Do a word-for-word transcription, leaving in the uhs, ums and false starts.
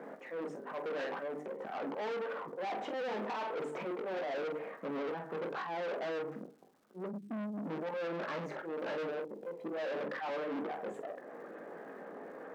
in terms of helping our clients get to our goal. That cherry on top is taken away, and you're left with a pile of warm ice cream underneath if you are in a calorie deficit.